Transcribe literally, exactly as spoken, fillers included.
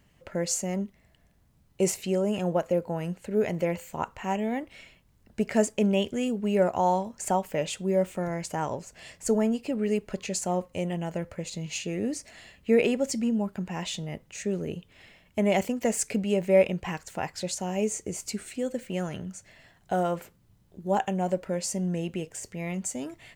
person is feeling and what they're going through and their thought pattern, because innately we are all selfish. We are for ourselves. So when you can really put yourself in another person's shoes, you're able to be more compassionate, truly. And I think this could be a very impactful exercise, is to feel the feelings of what another person may be experiencing